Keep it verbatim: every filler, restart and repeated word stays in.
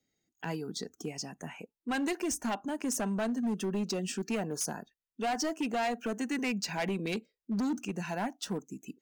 आयोजित किया जाता है। मंदिर की स्थापना के संबंध में जुड़ी जनश्रुति अनुसार राजा की गाय प्रतिदिन एक झाड़ी में दूध की धारा छोड़ती थी।